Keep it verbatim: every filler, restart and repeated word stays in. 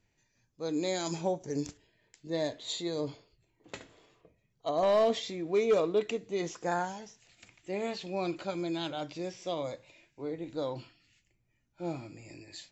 But now I'm hoping that she'll... Oh, she will. Look at this, guys. There's one coming out. I just saw it. Where'd it go? Oh, man, this...